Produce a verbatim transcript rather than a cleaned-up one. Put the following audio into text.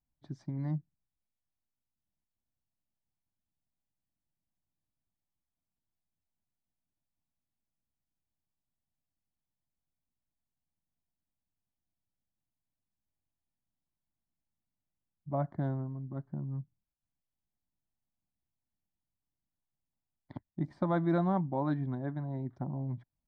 assim, né? Bacana, mano, bacana. E que só vai virando uma bola de neve, né? Então,